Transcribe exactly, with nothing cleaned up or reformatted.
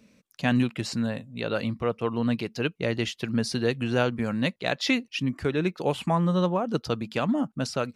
kendi ülkesine ya da imparatorluğuna getirip yerleştirmesi de güzel bir örnek. Gerçi şimdi kölelik Osmanlı'da da vardı tabii ki ama mesela